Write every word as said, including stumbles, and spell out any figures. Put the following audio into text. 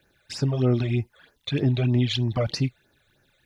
similarly to Indonesian batik.